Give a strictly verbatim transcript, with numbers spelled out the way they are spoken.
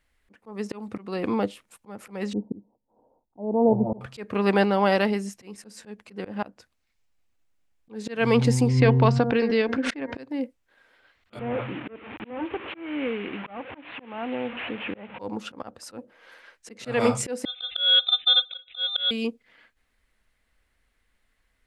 Porque uma vez deu um problema, tipo, mas foi mais difícil. Aí eu não lembro porque o problema não era a resistência ou se foi porque deu errado. Mas geralmente, assim, se eu posso aprender, eu prefiro aprender. Não porque igual posso chamar, né? Se eu tiver como chamar a pessoa. Sei que geralmente se eu sei.